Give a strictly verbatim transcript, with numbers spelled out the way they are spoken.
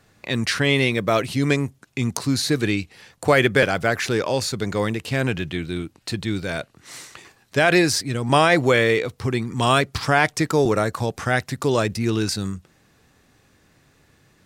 and training about human inclusivity quite a bit. I've actually also been going to Canada to do, to do that. That is, you know, my way of putting my practical, what I call practical idealism